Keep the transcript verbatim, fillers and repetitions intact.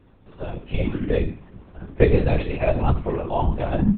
So she's big, big as actually had one for a long time.